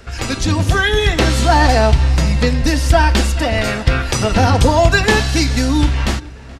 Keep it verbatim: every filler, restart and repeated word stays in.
The two friends laugh, even this I can stand, but I wanna keep you